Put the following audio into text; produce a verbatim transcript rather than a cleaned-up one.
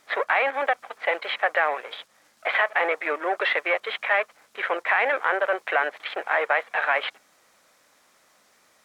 zu hundertprozentig verdaulich. Es hat eine biologische Wertigkeit, die von keinem anderen pflanzlichen Eiweiß erreicht